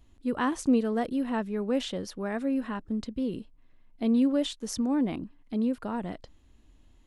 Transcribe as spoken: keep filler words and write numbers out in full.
You asked me to let you have your wishes wherever you happen to be, and you wished this morning, and you've got it.